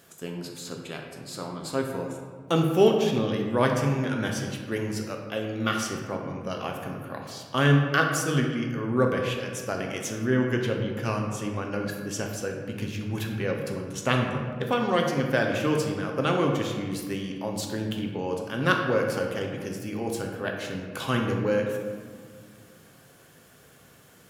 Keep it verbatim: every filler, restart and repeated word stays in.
things of subject and so on and so forth. Unfortunately, writing a message brings up a massive problem that I've come across. I am absolutely rubbish at spelling. It's a real good job you can't see my notes for this episode because you wouldn't be able to understand them. If I'm writing a fairly short email, then I will just use the on-screen keyboard, and that works okay because the autocorrection kind of works.